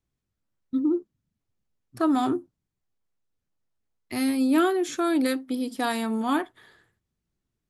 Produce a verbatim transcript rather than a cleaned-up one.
Hı hı. Tamam. Ee, yani şöyle bir hikayem var.